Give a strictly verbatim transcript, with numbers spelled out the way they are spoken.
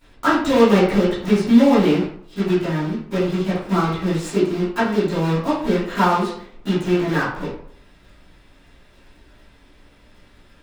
"I tore my coat this morning," he began, when he had found her sitting at the door of their house eating an apple.